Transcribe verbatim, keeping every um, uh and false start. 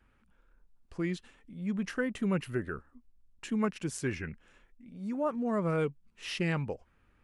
Please, you betray too much vigor, too much decision. You want more of a shamble.